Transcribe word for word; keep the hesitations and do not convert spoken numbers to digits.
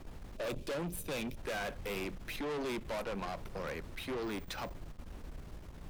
I don't think that a purely bottom-up or a purely top